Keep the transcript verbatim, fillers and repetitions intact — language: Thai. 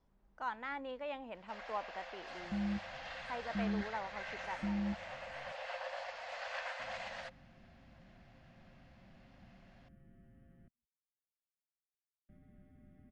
ก่อนหน้านี้ก็ยังเห็นทำตัวปกติดีใครจะไปรู้เราว่าเขาคิดแบบไหน